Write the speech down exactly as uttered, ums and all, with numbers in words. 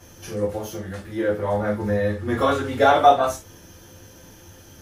Non lo posso capire, però a me come, come cosa mi garba abbastanza.